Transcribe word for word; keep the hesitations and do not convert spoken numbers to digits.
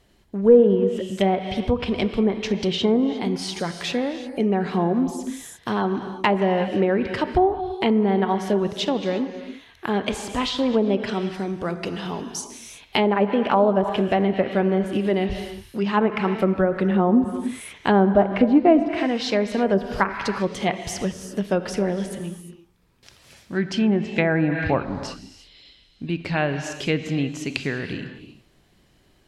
ways that people can implement tradition and structure in their homes um, as a married couple and then also with children, uh, especially when they come from broken homes. And I think all of us can benefit from this, even if we haven't come from broken homes. Um, but could you guys kind of share some of those practical tips with the folks who are listening? Routine is very important because kids need security.